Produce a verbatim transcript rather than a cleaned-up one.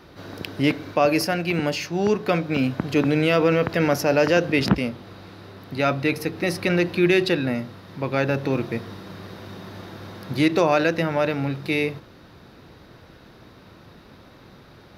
ये पाकिस्तान की मशहूर कंपनी जो दुनिया भर में अपने मसाला जात बेचते हैं। ये आप देख सकते हैं इसके अंदर कीड़े चल रहे हैं बाकायदा तौर पे। ये तो हालत है हमारे मुल्क के